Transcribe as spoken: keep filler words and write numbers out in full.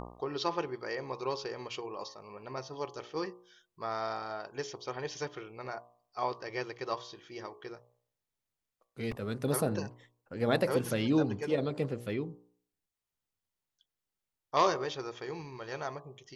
كل سفر بيبقى يا اما دراسه يا اما شغل اصلا، انما سفر ترفيهي ما لسه بصراحه نفسي اسافر ان انا اقعد اجازه كده افصل فيها وكده. اوكي، طب انت طب انت مثلا جامعتك طب في انت سافرت قبل الفيوم، في كده؟ اماكن في الفيوم؟ اه يا باشا، ده الفيوم مليانه اماكن كتير.